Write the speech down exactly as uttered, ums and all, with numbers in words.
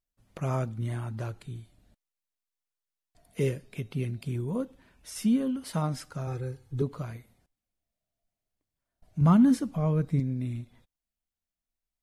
ප්‍රඥා දකි. එය කෙටියෙන් කිව්වොත් සියලු සංස්කාර දුකයි. මනස පවතින්නේ